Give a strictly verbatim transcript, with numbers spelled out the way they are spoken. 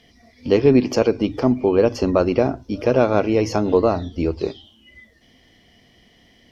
Legebiltzarretik kanpo geratzen badira ikaragarria izango da, diote.